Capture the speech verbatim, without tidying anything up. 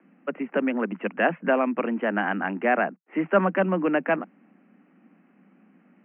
sistem yang lebih cerdas dalam perencanaan anggaran. Sistem akan menggunakan